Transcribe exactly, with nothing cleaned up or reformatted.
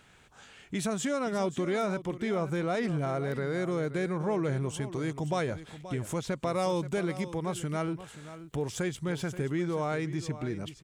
Y sancionan a autoridades deportivas de la isla al heredero de Denis Robles en los ciento diez con vallas, quien fue separado del equipo nacional por seis meses debido a indisciplinas.